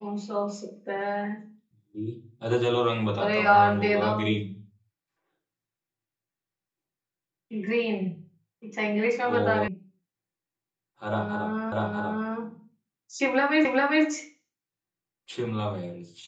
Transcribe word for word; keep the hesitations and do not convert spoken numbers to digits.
कौन सा हो सकता है? अच्छा चलो रंग बताता हूँ। अरे यार दे दो। ग्रीन। ग्रीन। अच्छा इंग्लिश में बता रही। हरा हरा हरा हरा। शिमला मिर्च। शिमला मिर्च। शिमला मिर्च।